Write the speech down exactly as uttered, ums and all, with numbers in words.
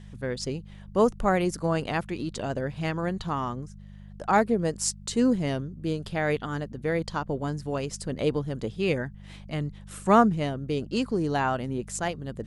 controversy, both parties going after each other, hammer and tongs, the arguments to him being carried on at the very top of one's voice to enable him to hear, and from him being equally loud in the excitement of the